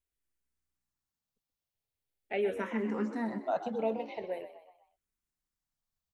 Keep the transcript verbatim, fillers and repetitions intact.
ايوه صح، انت قلت اكيد قريب من حلوان.